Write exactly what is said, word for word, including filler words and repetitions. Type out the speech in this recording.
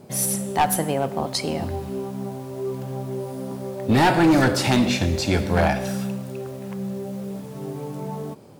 that's available to you. Now bring your attention to your breath.